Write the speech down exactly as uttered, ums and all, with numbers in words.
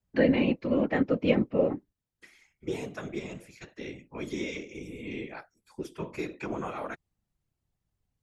René, todo tanto tiempo. Bien, también, fíjate. Oye, eh, justo que, que bueno, ahora